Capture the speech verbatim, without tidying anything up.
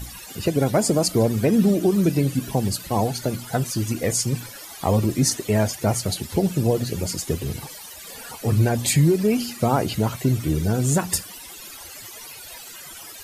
Ich hätte gedacht, weißt du was, Gordon, wenn du unbedingt die Pommes brauchst, dann kannst du sie essen, aber du isst erst das, was du punkten wolltest, und das ist der Döner. Und natürlich war ich nach dem Döner satt.